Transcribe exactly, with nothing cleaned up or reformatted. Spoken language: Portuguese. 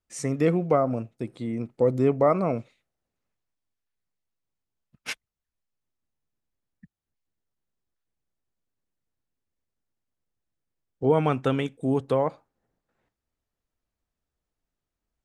Sem derrubar, mano. Tem que. Não pode derrubar, não. Pô, mano, também curto, ó.